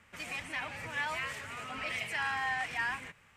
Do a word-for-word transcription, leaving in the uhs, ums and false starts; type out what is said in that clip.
motiveert mij ook vooral om echt uh, ja,